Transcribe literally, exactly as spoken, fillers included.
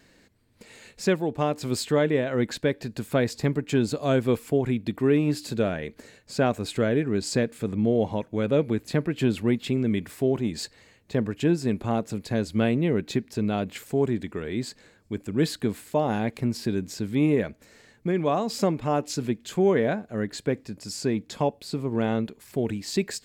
Several parts of Australia are expected to face temperatures over forty degrees today. South Australia is set for the more hot weather, with temperatures reaching the mid-forties. Temperatures in parts of Tasmania are tipped to nudge forty degrees, with the risk of fire considered severe. Meanwhile, some parts of Victoria are expected to see tops of around forty-six